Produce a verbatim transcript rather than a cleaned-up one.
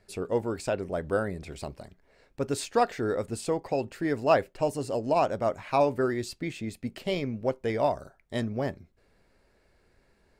or overexcited librarians or something. But the structure of the so-called tree of life tells us a lot about how various species became what they are, and when.